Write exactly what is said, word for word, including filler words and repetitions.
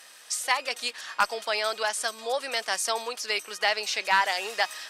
segue aqui acompanhando essa movimentação. Muitos veículos devem chegar ainda